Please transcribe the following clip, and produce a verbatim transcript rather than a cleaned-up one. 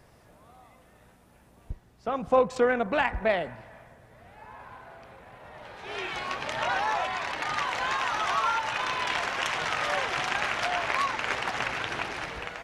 Some folks are in a black bag.